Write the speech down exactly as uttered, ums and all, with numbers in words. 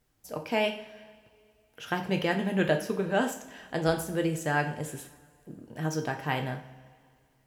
Okay, schreib mir gerne, wenn du dazugehörst. Ansonsten würde ich sagen, ist es hast du da keine